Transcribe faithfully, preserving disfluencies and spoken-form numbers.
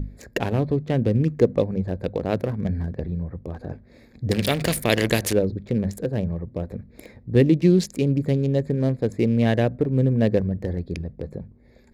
ቃላቶቿን በሚገባ ሁኔታ ተቆጣጥራ መናገር ይኖርባታል። ድምጿን ከፍ አድርጋ ትዕዛዞችን መስጠት አይኖርባትም። በልጅ ውስጥ የእምቢተኝነትን መንፈስ የሚያዳብር ምንም ነገር መደረግ የለበትም።